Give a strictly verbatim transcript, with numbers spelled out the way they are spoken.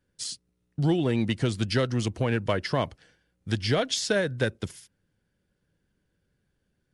ruling because the judge was appointed by Trump. The judge said that the